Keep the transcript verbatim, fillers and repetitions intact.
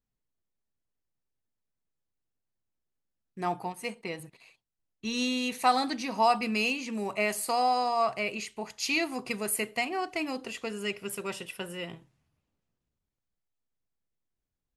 Não, com certeza. E falando de hobby mesmo, é só é, esportivo que você tem ou tem outras coisas aí que você gosta de fazer?